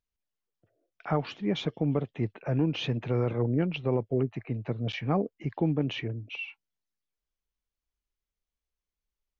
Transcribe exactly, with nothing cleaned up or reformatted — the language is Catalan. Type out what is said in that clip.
Àustria s'ha convertit en un centre de reunions de la política internacional i convencions.